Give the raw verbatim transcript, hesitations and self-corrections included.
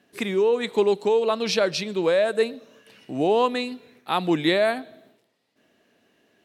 criou e colocou lá no jardim do Éden, o homem, a mulher,